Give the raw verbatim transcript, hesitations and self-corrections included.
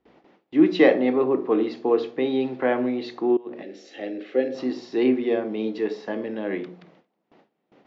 Joo-Chiat Neighbourhood Police Post, Peiying Primary School and Saint Francis Xavier Major Seminary.